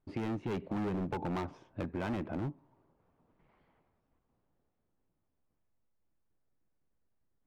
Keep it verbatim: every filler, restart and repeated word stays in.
conciencia y cuiden un poco más el planeta, ¿no?